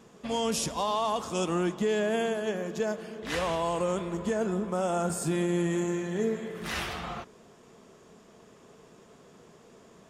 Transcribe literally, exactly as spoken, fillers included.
Ahır gece yarın gelmesin.